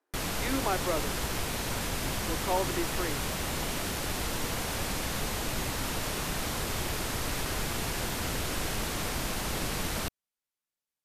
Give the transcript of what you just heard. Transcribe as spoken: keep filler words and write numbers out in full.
You, my brother, were called to be free.